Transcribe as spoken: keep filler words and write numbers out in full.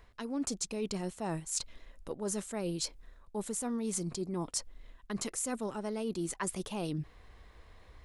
I wanted to go to her first, but was afraid, or for some reason did not, and took several other ladies as they came.